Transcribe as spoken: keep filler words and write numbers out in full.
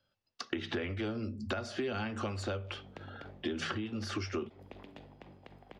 Ich denke, das wäre ein Konzept, den Frieden zu stützen.